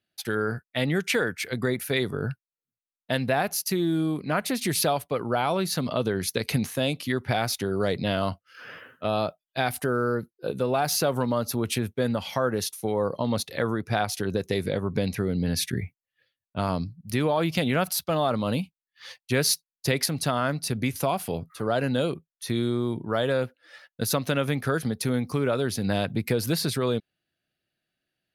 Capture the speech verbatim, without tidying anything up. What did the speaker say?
pastor and your church a great favor. And that's to not just yourself, but rally some others that can thank your pastor right now uh, after the last several months, which has been the hardest for almost every pastor that they've ever been through in ministry. Um, do all you can. You don't have to spend a lot of money. Just take some time to be thoughtful, to write a note, to write a, a something of encouragement, to include others in that, because this is really